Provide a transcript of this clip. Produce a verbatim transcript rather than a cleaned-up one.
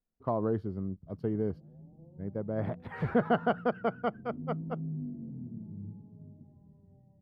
call racism. I'll tell you this, it ain't that bad.